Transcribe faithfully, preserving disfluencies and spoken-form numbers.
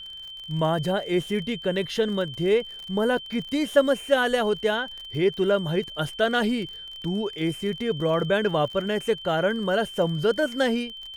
माझ्या ए.सी.टी. कनेक्शनमध्ये मला किती समस्या आल्या होत्या हे तुला माहीत असतानाही तू ए.सी.टी. ब्रॉडबँड वापरण्याचे कारण मला समजतच नाही.